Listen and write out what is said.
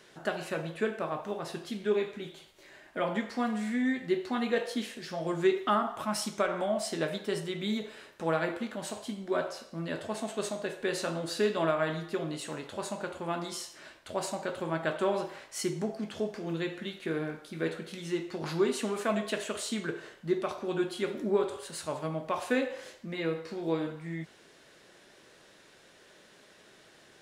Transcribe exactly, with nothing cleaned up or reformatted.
un tarif habituel par rapport à ce type de réplique. Alors du point de vue des points négatifs, je vais en relever un principalement, c'est la vitesse des billes pour la réplique en sortie de boîte. On est à trois cent soixante F P S annoncé, dans la réalité on est sur les trois cent quatre-vingt-dix, trois cent quatre-vingt-quatorze, c'est beaucoup trop pour une réplique euh, qui va être utilisée pour jouer. Si on veut faire du tir sur cible, des parcours de tir ou autre, ça sera vraiment parfait, mais euh, pour euh, du...